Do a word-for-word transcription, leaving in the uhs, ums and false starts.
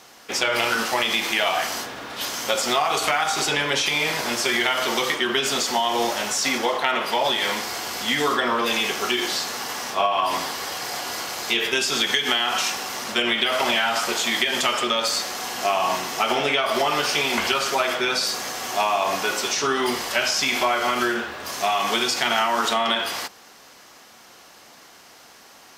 seven hundred twenty D P I. That's not as fast as a new machine, and so you have to look at your business model and see what kind of volume you are going to really need to produce. Um, if this is a good match, then we definitely ask that you get in touch with us. Um, I've only got one machine just like this um, that's a true S C five hundred um, with this kind of hours on it.